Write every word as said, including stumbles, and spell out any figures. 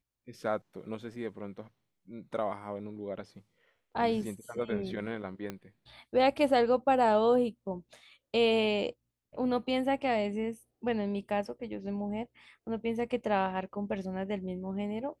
Exacto. No sé si de pronto has mm, trabajado en un lugar así, donde se Ay, siente tanta tensión sí. en el ambiente. Vea que es algo paradójico. Eh, Uno piensa que a veces, bueno, en mi caso, que yo soy mujer, uno piensa que trabajar con personas del mismo género